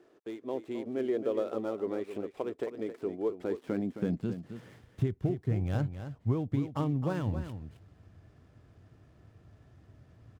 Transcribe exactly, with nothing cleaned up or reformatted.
The multi-million dollar amalgamation of polytechnics and workplace training centres, Te Pōkenga, will be unwound.